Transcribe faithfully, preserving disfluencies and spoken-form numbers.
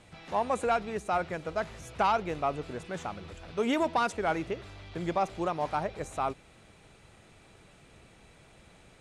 मोहम्मद सिराज भी इस साल के अंत तक स्टार गेंदबाजों की लिस्ट में शामिल हो जाए। तो ये वो पांच खिलाड़ी थे जिनके पास पूरा मौका है इस साल